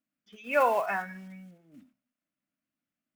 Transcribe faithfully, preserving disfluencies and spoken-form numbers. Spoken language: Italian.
Che io, ehm